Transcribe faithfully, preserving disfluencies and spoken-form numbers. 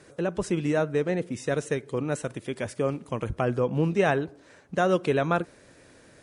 la posibilidad de beneficiarse con una certificación con respaldo mundial, dado que la marca